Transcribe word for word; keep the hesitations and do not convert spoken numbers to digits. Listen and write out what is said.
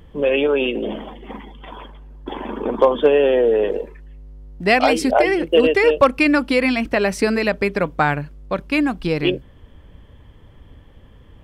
medio y entonces... Derley, si ustedes, ¿ustedes por qué no quieren la instalación de la Petropar? ¿Por qué no quieren? Sí.